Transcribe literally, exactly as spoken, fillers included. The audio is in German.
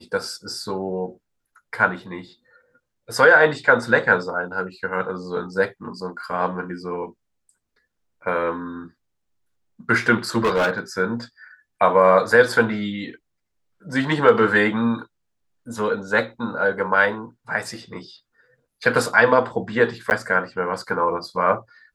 Das ist so, kann ich nicht. Es soll ja eigentlich ganz lecker sein, habe ich gehört. Also so Insekten und so ein Kram, wenn die so ähm, bestimmt zubereitet sind. Aber selbst wenn die sich nicht mehr bewegen, so Insekten allgemein, weiß ich nicht. Ich habe das einmal probiert, ich weiß gar nicht mehr, was genau das war.